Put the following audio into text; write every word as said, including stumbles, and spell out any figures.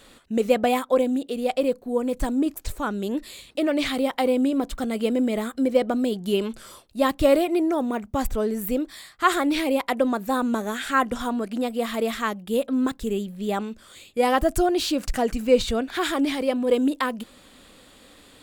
Mĩthemba ya ũrĩmi ĩrĩa ĩrĩ kuo nĩ ta mixed farming, ĩno nĩ harĩa arĩmi matukanagia mĩmera mĩthemba mĩingĩ. Ya kerĩ nĩ nomad pastoralism, haha nĩ harĩa andũ mathamaga handũ hamwe nginyagia harĩa hangĩ makĩrĩithia. Ya gatatũ nĩ shift cultivation, haha nĩ harĩa mũrĩmi angĩ